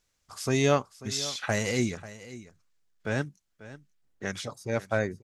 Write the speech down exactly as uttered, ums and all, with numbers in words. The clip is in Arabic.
شخصية مش حقيقية، فاهم؟ يعني شخصية في حاجة.